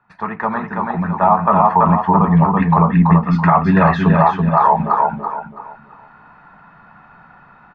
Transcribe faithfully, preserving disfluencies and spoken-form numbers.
storicamente documentata la fornitura di una piccola pipetta tascabile ai soldati di Crom.